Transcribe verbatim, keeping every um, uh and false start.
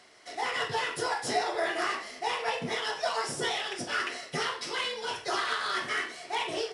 and about your children, and repent of your sins. Come clean with God, and He